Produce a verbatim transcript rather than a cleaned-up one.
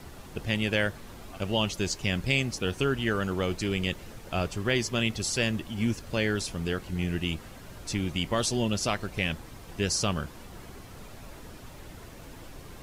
the Peña there, have launched this campaign. It's their third year in a row doing it uh, to raise money to send youth players from their community to the Barcelona soccer camp this summer.